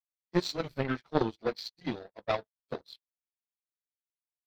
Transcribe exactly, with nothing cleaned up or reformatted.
His slim fingers closed like steel about Phyllis.